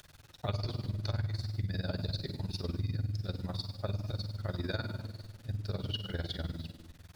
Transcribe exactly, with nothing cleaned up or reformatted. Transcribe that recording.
Altos puntajes y medallas que consolidan la más alta calidad en todas sus creaciones.